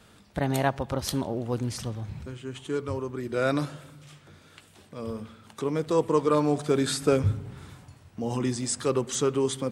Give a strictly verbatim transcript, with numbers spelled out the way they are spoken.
Premiéra poprosím o úvodní slovo. Takže ještě jednou dobrý den. Kromě toho programu, který jste mohli získat dopředu, jsme